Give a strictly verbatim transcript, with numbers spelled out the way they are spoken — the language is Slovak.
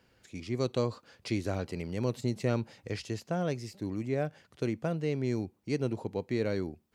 životoch či zahlteným nemocniciam ešte stále existujú ľudia, ktorí pandémiu jednoducho popierajú.